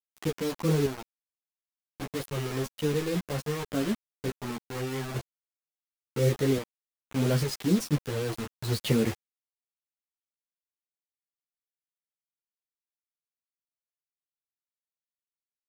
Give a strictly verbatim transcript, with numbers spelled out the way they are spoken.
que quedó con el lavado. Y pues también es chévere el pase de batalla, que como puede puede tener como las skins y todo eso, eso es chévere.